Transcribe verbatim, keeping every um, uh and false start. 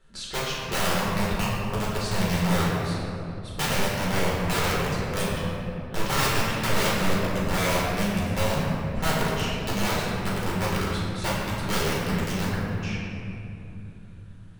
Stretched down on top of the same birds, spreading the birds about, the time fun, package, the mothers, something to